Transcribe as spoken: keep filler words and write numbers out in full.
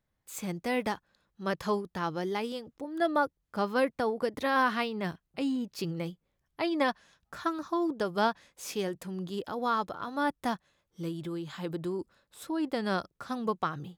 ꯁꯦꯟꯇꯔꯗ ꯃꯊꯧ ꯇꯥꯕ ꯂꯥꯏꯌꯦꯡ ꯄꯨꯝꯅꯃꯛ ꯀꯚꯔ ꯇꯧꯒꯗ꯭ꯔꯥ ꯍꯥꯏꯅ ꯑꯩ ꯆꯤꯡꯅꯩ꯫ ꯑꯩꯅ ꯈꯪꯍꯧꯗꯕ ꯁꯦꯜ ꯊꯨꯝꯒꯤ ꯑꯋꯥꯕ ꯑꯃꯇ ꯂꯩꯔꯣꯏ ꯍꯥꯏꯕꯗꯨ ꯁꯣꯏꯗꯅ ꯈꯪꯕ ꯄꯥꯝꯃꯤ꯫